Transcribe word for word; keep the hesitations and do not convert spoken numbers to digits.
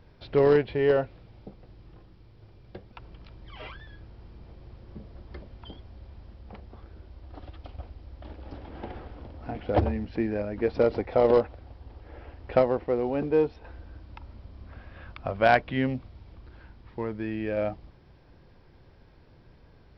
Storage here. Actually, I didn't even see that. I guess that's a cover cover for the windows. A vacuum for the uh,